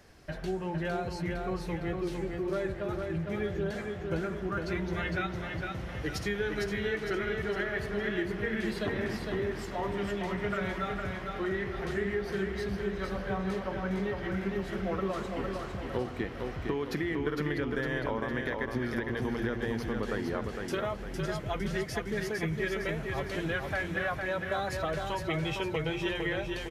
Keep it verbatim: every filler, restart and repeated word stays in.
Dashboard हो गया, seat covers हो गए, तो इसमें पूरा इसका इंटीरियर जो है कलर पूरा चेंज रहेगा। एक्सटीरियर में भी ये कलर जो है इसमें लिमिटेड एडिशन है, स्टॉक जो है लिमिटेड रहेगा। तो ये हंड्रेड ईयर सेलिब्रेशन की जगह पे हमने कंपनी ने इंट्रोड्यूस मॉडल लॉन्च किया। ओके ओके, तो चलिए इंटीरियर में चलते हैं और हमें क्या क्या चीज़ देखने को मिल जाते हैं इसमें बताइए आप। बताइए सर, आप सर अभी देख सकते हैं सर इंटीरियर में आपके लेफ्ट हैंड पे आपने आपका स्टार्ट स्टॉप इग्निशन बटन दिया गया है।